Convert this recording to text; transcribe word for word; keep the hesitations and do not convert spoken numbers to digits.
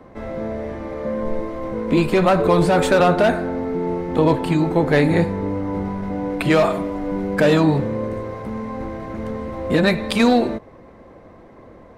P के बाद कौन सा अक्षर आता है तो वो क्यू को कहेंगे क्यू कयू, यानी क्यू